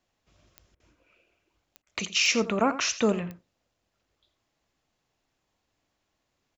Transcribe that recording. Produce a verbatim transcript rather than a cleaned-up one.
ты че дурак что ли